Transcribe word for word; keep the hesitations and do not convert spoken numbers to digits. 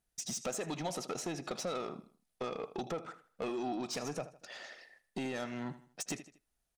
ce qui se passait, bon, du moins ça se passait comme ça euh, euh, au peuple, euh, aux, aux tiers états. Et euh, c'était